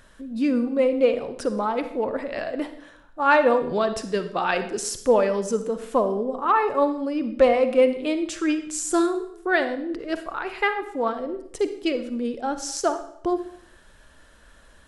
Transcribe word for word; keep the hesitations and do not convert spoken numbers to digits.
You may nail to my forehead. I don't want to divide the spoils of the foe. I only beg and entreat some friend, if I have one, to give me a sup of